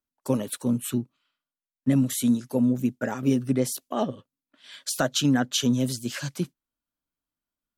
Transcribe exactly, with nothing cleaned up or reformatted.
Konec konců nemusí nikomu vyprávět, kde spal. Stačí nadšeně vzdychat